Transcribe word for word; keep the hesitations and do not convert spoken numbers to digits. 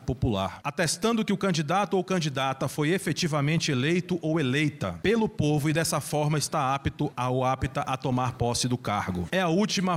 popular, atestando que o candidato ou candidata foi efetivamente eleito ou eleita pelo povo e dessa forma está apto ou apta a tomar posse do cargo. É a última